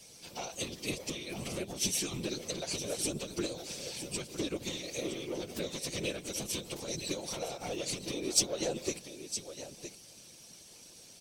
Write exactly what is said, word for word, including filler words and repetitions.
este, reposición de, de la generación de empleo. Yo espero que eh, los empleos que se generan, que son ciento veinte, ojalá haya gente de Chiguayante, de Chiguayante.